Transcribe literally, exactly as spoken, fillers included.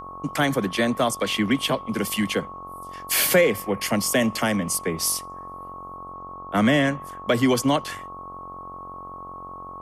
time for the Gentiles, but she reached out into the future. Faith will transcend time and space. Amen. But he was not